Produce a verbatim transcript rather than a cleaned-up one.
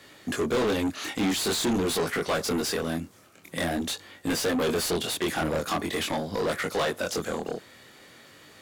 into a building, and you just assume there's electric lights in the ceiling. And in the same way, this will just be kind of a computational electric light that's available.